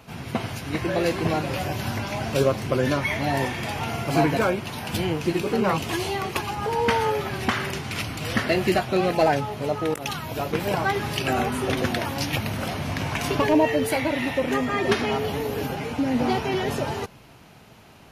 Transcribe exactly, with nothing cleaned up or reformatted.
Dito pala ito mabasa. Ay, wat pala na. Ay. Kasi bigla eh. Hmm, pili ko ito na. Ayun, tidaktal nga balay. Wala po. Gabi na yan. Baka mapagsagar dito rin.